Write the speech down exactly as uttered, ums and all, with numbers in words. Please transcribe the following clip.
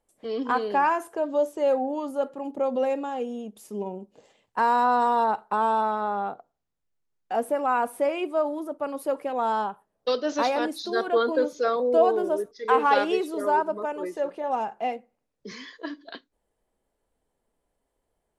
A Uhum. casca você usa para um problema Y. A, a, a, sei lá, a seiva usa para não sei o que lá. Todas as Aí a partes da mistura com planta não- todas são as. A utilizáveis raiz para usava alguma para não sei o coisa. que lá. É.